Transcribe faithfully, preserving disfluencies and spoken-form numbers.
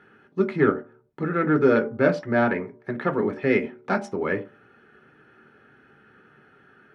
Look here, put it under the best matting and cover it with hay. That's the way.